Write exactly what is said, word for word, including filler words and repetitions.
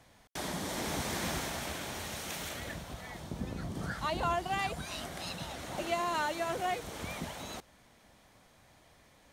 Are you all right? Yeah, are you all right?